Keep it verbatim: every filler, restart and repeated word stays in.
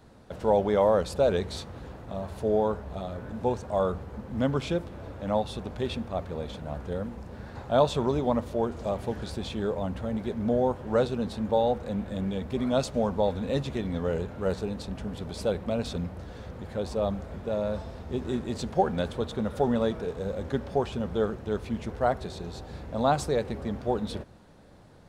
After all, we are aesthetics uh, for uh, both our membership and also the patient population out there. I also really want to for, uh, focus this year on trying to get more residents involved and, and uh, getting us more involved in educating the re residents in terms of aesthetic medicine, because um, the, it, it, it's important. That's what's going to formulate a, a good portion of their, their future practices. And lastly, I think the importance of